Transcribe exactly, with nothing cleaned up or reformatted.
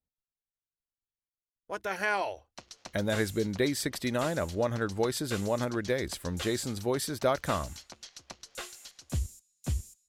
What the hell? And that has been day sixty-nine of one hundred Voices in one hundred Days from jasons voices dot com.